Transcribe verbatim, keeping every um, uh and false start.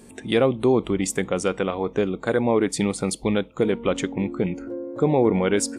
Erau două turiste cazate la hotel care m-au reținut să-mi spună că le place cum cânt, că mă urmăresc